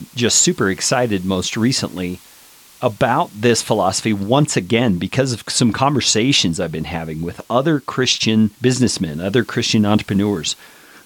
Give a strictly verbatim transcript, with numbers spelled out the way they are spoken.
just super excited most recently about this philosophy once again because of some conversations I've been having with other Christian businessmen, other Christian entrepreneurs